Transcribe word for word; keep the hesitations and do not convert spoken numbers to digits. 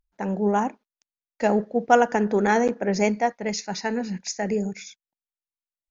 rectangular que ocupa la cantonada i presenta tres façanes exteriors.